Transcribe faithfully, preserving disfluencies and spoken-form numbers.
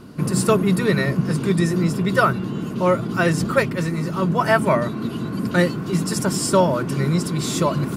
to stop you doing it as good as it needs to be done, or as quick as it needs, or whatever. It, he's just a sod and he needs to be shot in the